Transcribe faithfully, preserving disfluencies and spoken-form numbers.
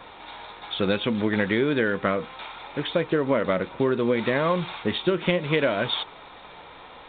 So that's what we're going to do. They're about, looks like they're what, about a quarter of the way down. They still can't hit us.